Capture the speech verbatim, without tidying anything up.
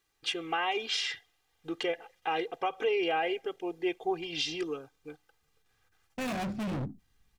mais do que a, a própria A I para poder corrigi-la, né? É, assim,